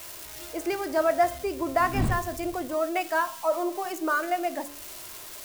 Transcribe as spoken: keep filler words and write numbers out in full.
इसलिए वो ज़बरदस्ती गुड्डा के साथ सचिन को जोड़ने का और उनको इस मामले में घस